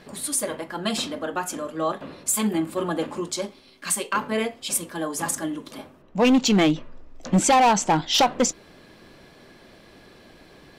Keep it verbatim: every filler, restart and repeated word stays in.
Pususeră pe cămeșile bărbaților lor semne în formă de cruce ca să-i apere și să-i călăuzească în lupte. Voinicii mei, în seara asta, șapte...